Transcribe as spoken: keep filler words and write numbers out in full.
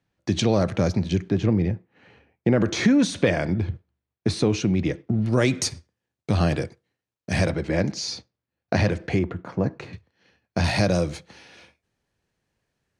digital advertising, digital, digital media. Your number two spend is social media, right behind it, ahead of events, ahead of pay-per-click, ahead of